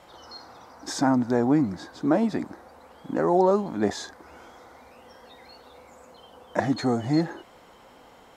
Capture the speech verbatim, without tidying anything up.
the sound of their wings. It's amazing. And they're all over this hedgerow here.